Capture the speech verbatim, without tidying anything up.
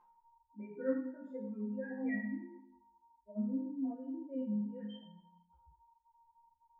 De pronto se volvió hacia mí con un móvil de idiota.